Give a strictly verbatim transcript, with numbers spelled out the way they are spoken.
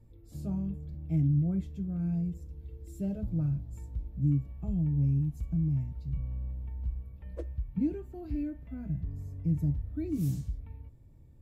soft and moisturized set of locks you've always imagined. Beautiful Hair Products is a premium